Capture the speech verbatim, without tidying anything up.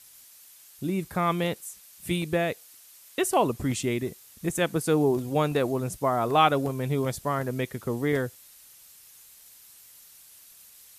Leave comments, feedback. It's all appreciated. This episode was one that will inspire a lot of women who are aspiring to make a career